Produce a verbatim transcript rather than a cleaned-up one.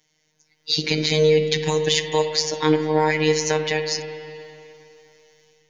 He continued to publish books on a variety of subjects.